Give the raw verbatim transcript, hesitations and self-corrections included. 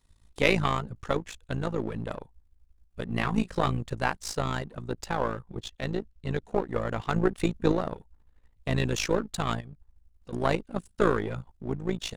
Gahan approached another window, but now he clung to that side of the tower which ended in a courtyard a hundred feet below, and in a short time the light of Thuria would reach him.